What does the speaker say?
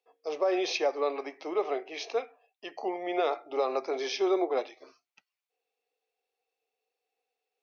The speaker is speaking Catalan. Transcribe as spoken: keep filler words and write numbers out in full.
es va iniciar durant la dictadura franquista i culminà durant la transició democràtica.